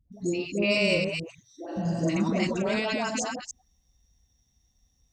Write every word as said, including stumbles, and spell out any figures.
Así que tenemos dentro de la casa